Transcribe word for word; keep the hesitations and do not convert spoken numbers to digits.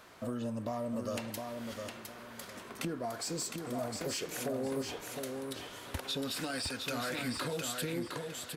Version on the bottom of the, on the bottom of the gearboxes. Gearboxes. Push it forward. forward. So it's nice that so uh, I can coast to.